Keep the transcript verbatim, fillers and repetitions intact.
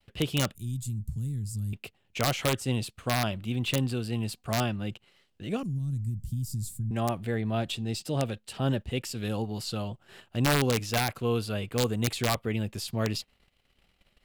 picking up aging players like Josh Hart's in his prime, DiVincenzo's in his prime. Like, they got a lot of good pieces for not very much, and they still have a ton of picks available. So I know, like, Zach Lowe's like, oh, the Knicks are operating like the smartest